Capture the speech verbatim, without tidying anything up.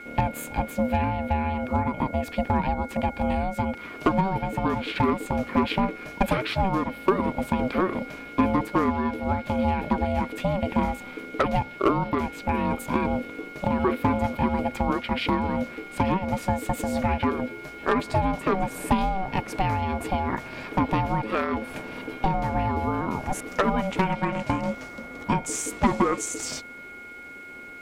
It's, it's very, very important that these people are able to get the news, and although it is a lot of stress and pressure, it's actually a lot of fun at the same time. And that's why I love working here at W F T, because I get all of that experience, and you know, my friends and family get to watch our show and say, hey, this is, this is a great job. Our students have the same experience here that they would have in the real world. I wouldn't trade it for anything. It's the best.